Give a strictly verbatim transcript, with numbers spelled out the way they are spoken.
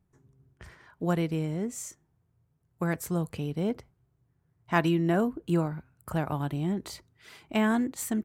what it is, where it's located, how do you know you're clairaudient, and some